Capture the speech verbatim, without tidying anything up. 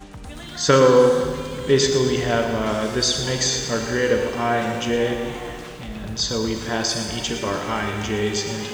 So basically we have, uh, this makes our grid of I and J, and so we pass in each of our I and J's into